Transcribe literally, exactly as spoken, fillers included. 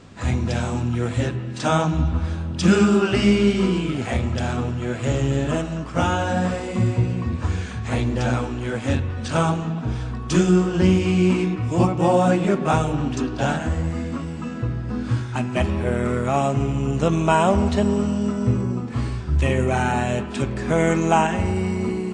Hang down your head, Tom Dooley, hang down your head and cry. Hang down your head, Tom Dooley, poor boy, you're bound to die. I met her on the mountain, there I took her life.